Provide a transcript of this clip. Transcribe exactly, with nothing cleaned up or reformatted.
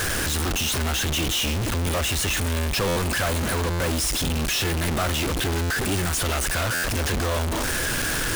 zwrócić na nasze dzieci, ponieważ jesteśmy czołowym krajem europejskim przy najbardziej otyłych jedenastolatkach, dlatego